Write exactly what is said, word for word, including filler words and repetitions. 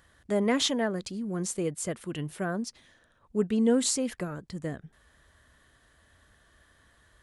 Their nationality, once they had set foot in France, would be no safeguard to them.